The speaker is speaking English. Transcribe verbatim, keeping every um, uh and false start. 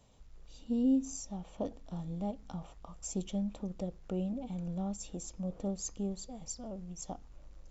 he suffered A lack of oxygen to the brain and lost his motor skills as A result